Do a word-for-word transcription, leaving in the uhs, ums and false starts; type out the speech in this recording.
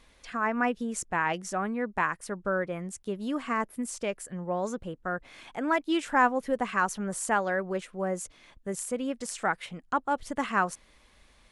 Tie my piece bags on your backs or burdens, give you hats and sticks and rolls of paper, and let you travel through the house from the cellar, which was the city of destruction, up up to the house.